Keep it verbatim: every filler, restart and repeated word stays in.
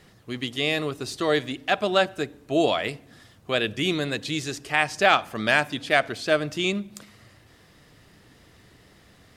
We began with the story of the epileptic boy who had a demon that Jesus cast out from Matthew chapter seventeen.